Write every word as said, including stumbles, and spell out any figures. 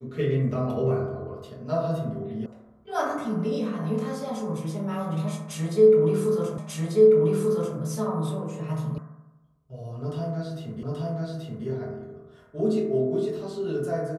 就可以给你当老板了。我的天，那他挺牛逼啊！对啊，他挺厉害的，因为他现在是我直线 manager， 他是直接独立负责直接独立负责整个项目，所以我觉得还挺。哦，那他应该是挺厉，那他应该是挺厉害的一个。我估计我估计他是在这